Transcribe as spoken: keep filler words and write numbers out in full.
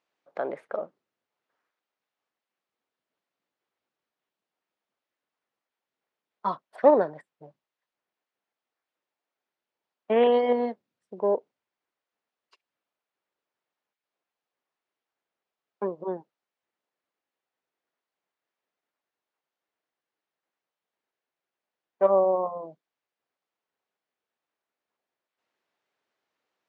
たんですか？あ、そうなんですね。ええ、すご。うんうん。ああ。